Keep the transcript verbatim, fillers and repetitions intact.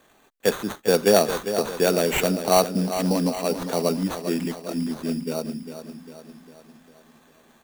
Es ist pervers, dass derlei Schandtaten immer noch als Kavaliersdelikt angesehen werden.